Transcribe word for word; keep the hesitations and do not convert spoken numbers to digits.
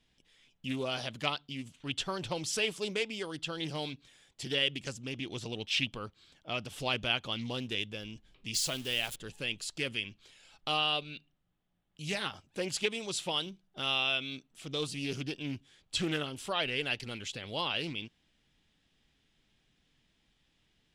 you uh, have got, you've returned home safely. Maybe you're returning home today because maybe it was a little cheaper uh, to fly back on Monday than the Sunday after Thanksgiving. Um, yeah, Thanksgiving was fun. Um, for those of you who didn't tune in on Friday, and I can understand why. I mean,